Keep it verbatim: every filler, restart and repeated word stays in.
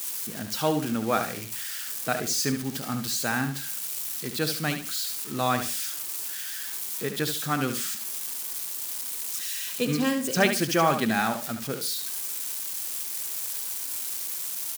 and told in a way that is simple to understand. It just makes life, it just kind of it turns, m- takes the jargon out and puts